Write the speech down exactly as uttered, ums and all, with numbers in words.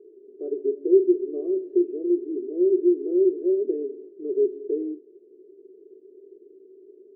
para que todos nós sejamos irmãos e irmãs realmente, no respeito,